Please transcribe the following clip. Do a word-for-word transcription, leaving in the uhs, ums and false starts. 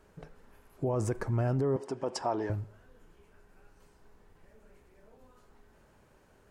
was the commander of the battalion.